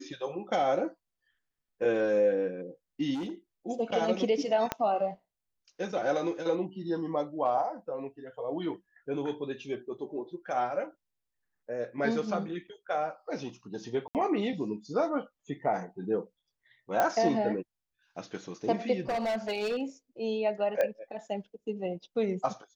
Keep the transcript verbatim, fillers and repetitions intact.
a um cara é, e o Só cara que não queria não... te dar um fora. Exato, ela não, ela não queria me magoar, então ela não queria falar, Will, eu não vou poder te ver porque eu tô com outro cara, é, mas uhum. eu sabia que o cara, a gente podia se ver como amigo, não precisava ficar, entendeu? Não é assim uhum. também. As pessoas têm Você vida. Ficou uma vez e agora é. tem que ficar sempre que se vê, tipo isso. As pessoas